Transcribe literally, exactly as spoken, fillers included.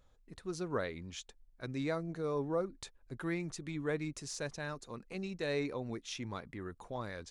It was arranged, and the young girl wrote, agreeing to be ready to set out on any day on which she might be required.